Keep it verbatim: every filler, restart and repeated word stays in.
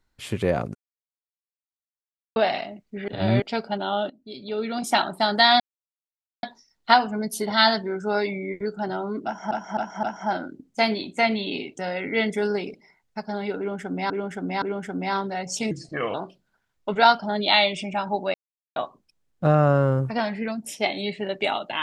是这样的。对，就是这可能有一种想象，当然还有什么其他的，比如说鱼可能很很很很在你在你的认知里，它可能有一种什么样一种什么样一种什么样的性质，我不知道，可能你爱人身上会不会有，嗯，它可能是一种潜意识的表达。